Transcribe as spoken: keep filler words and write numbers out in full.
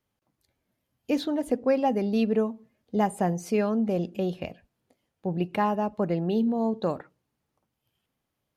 Es una secuela del libro "La sanción del Eiger", publicada por el mismo autor.